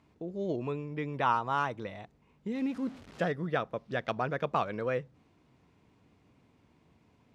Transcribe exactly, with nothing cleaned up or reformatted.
โอ้โหมึงดึงดราม่าอีกแล้วเฮ้ยนี่กูใจกูอยากแบบอยากกลับบ้านไปกระเป๋าเลยนะเว้ย